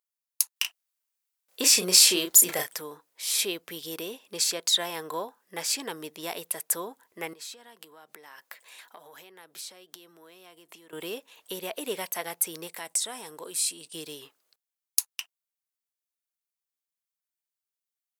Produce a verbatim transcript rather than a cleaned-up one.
Ici nĩ shapes ithatũ. Shape igĩrĩ nĩ cia triangle na ciĩna mĩthia ĩtatũ na nĩ cia rangi wa black. Oho hena mbica ĩngĩ ĩmwe ya gĩthiũrũrĩ ĩrĩa ĩrĩ gatagatĩ-inĩ ka triangle ici igĩrĩ.